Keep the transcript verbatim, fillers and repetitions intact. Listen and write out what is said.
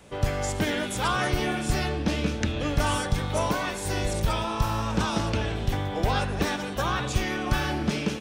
Spirits are using me, larger voices calling. What heaven brought you and me.